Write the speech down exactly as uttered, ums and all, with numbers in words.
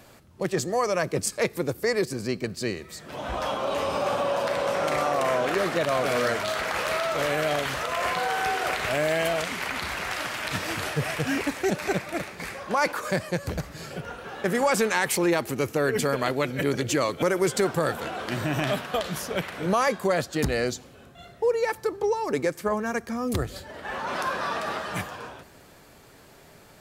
which is more than I could say for the fetuses he conceives. Oh, you'll get over it. Well, well. My if he wasn't actually up for the third term, I wouldn't do the joke, but it was too perfect. My question is, who do you have to blow to get thrown out of Congress?